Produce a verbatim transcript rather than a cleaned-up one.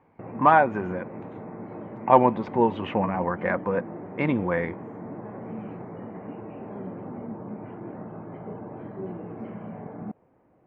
Mine isn't. I won't disclose which one I work at, but anyway.